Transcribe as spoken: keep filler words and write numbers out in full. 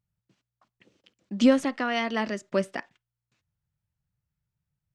Dios acaba de dar la respuesta.